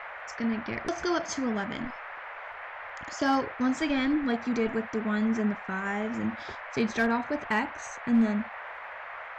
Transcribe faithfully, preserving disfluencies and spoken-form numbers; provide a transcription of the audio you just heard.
It's gonna get, let's go up to eleven. So once again, like you did with the ones and the fives, and so you'd start off with X, and then